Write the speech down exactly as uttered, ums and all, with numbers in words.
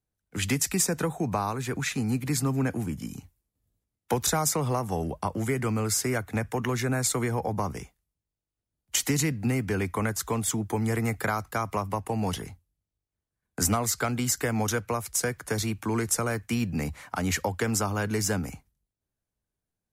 Vždycky se trochu bál, že už ji nikdy znovu neuvidí. Potřásl hlavou a uvědomil si, jak nepodložené jsou jeho obavy. Čtyři dny byly konec konců poměrně krátká plavba po moři. Znal skandijské mořeplavce, kteří pluli celé týdny, aniž okem zahlédli zemi.